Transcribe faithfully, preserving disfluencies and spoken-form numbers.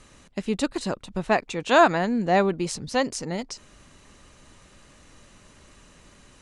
If you took it up to perfect your German, there would be some sense in it.